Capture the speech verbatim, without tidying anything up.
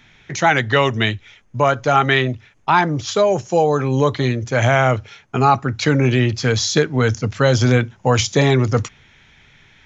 trying to goad me. But, I mean, I'm so forward looking to have an opportunity to sit with the president or stand with the